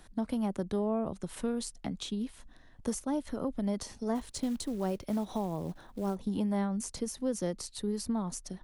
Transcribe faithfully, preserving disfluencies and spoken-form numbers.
Knocking at the door of the first and chief, the slave who opened it left him to wait in a hall while he announced his visit to his master.